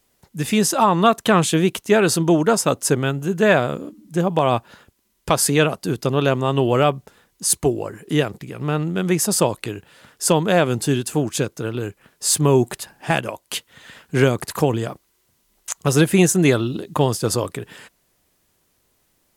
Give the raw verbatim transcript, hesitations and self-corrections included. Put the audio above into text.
Det finns annat kanske viktigare som borde ha satt sig, men det, det, det har bara passerat utan att lämna några spår egentligen. Men, men vissa saker som äventyret fortsätter eller smoked haddock, rökt kolja. Alltså det finns en del konstiga saker.